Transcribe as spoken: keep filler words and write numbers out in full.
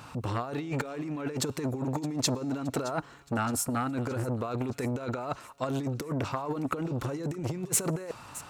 ಭಾರಿ ಗಾಳಿ ಮಳೆ ಜೊತೆ ಗುಡ್ಗು ಮಿಂಚು ಬಂದ ನಂತರ ನಾನ್ ಸ್ನಾನಗೃಹದ ಬಾಗ್ಲು ತೆಗ್ದಾಗ ಅಲ್ಲಿ ದೊಡ್ಡ ಹಾವನ್ ಕಂಡು ಭಯದಿಂದ ಹಿಂದೆ ಸರ್ದೆ.